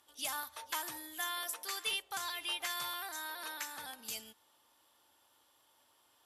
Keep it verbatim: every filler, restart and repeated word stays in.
யா அல்லாஹ் ஸ்துதி பாடிடாம்.